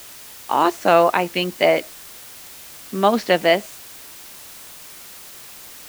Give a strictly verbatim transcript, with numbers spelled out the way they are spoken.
Also, I think that most of us